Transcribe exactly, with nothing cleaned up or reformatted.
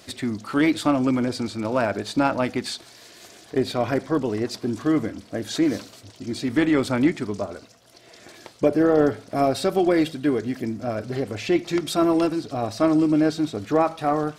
to create sonoluminescence in the lab. It's not like it's it's a hyperbole. It's been proven. I've seen it. You can see videos on YouTube about it. But there are uh, several ways to do it. You can uh, they have a shake tube sonoluminescence, uh, sonoluminescence, a drop tower,